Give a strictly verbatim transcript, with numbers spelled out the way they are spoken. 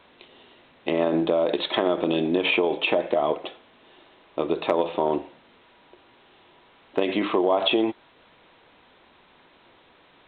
And uh, it's kind of an initial checkout of the telephone. Thank you for watching.